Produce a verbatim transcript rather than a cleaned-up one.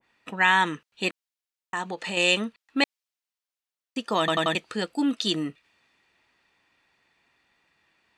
รามเฮ็ดราคาบ่แพงแม่ที่ก่อนเฮ็ดเพื่อกุ้มกิน